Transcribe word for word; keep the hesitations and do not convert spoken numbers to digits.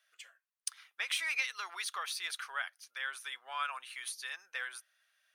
return. Make sure you get Luis Garcia's correct. There's the one on Houston. There's